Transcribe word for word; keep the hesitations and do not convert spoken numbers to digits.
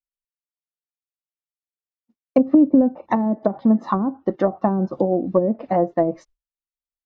If we look at Documents Hub, the drop-downs all work as they expect.